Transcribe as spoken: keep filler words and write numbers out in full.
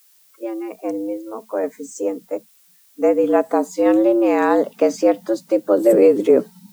tiene el mismo coeficiente de dilatación lineal que ciertos tipos de vidrio.